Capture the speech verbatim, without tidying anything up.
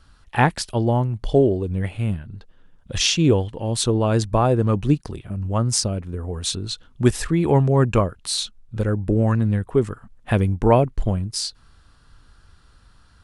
axed a long pole in their hand. A shield also lies by them obliquely on one side of their horses, with three or more darts that are borne in their quiver, having broad points